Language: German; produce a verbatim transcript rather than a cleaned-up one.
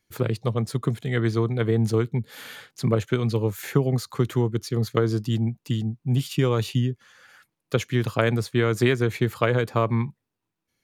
vielleicht noch in zukünftigen Episoden erwähnen sollten. Zum Beispiel unsere Führungskultur beziehungsweise die, die Nicht-Hierarchie. Da spielt rein, dass wir sehr, sehr viel Freiheit haben,